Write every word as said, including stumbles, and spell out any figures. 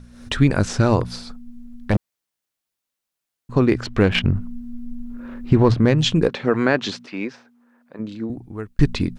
between ourselves and holy expression. He was mentioned at Her Majesty's, and you were pitied.